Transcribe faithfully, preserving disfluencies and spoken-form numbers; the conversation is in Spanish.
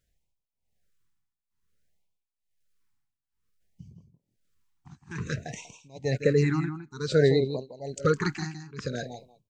No, tienes que elegir uno para sobrevivir. ¿Cuál, cuál, cuál crees que es el escenario?